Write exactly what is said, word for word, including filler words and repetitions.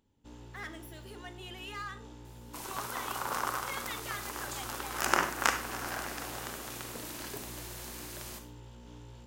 อ่านหนังสือพิมพ์วันนี้หรือยังรู้ไหมเรื่องนั้นการเป็นข่าวใหญ่แล้ว